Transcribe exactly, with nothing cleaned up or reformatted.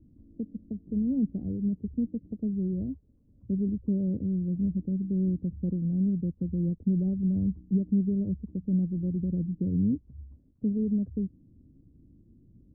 To jest fascynujące, a jednocześnie też pokazuje, jeżeli się weźmie chociażby to w porównaniu do tego, jak niedawno, jak niewiele osób poszło na wybory do Rady Dzielnic, to że jednak tej